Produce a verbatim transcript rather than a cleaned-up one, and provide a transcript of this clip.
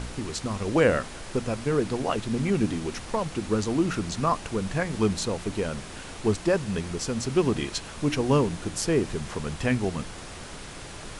He was not aware that that very delight in immunity which prompted resolutions not to entangle himself again was deadening the sensibilities which alone could save him from entanglement.